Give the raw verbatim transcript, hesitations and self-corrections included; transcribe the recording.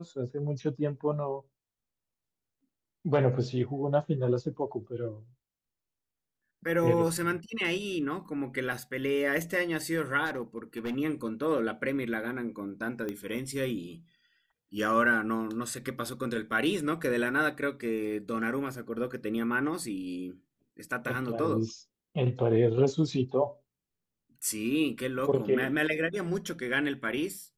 hace mucho tiempo no. Bueno, pues sí, jugó una final hace poco, pero, pero Pero se sí. mantiene ahí, ¿no? Como que las peleas, este año ha sido raro porque venían con todo, la Premier la ganan con tanta diferencia y, y ahora no, no sé qué pasó contra el París, ¿no? Que de la nada creo que Donnarumma se acordó que tenía manos y está El atajando todo. París, el París resucitó, Sí, qué loco. Me, porque me alegraría mucho que gane el París,